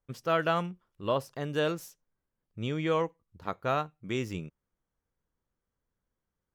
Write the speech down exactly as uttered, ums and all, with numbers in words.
Amsterdam, Los Angeles, New York, Dhaka, Beijing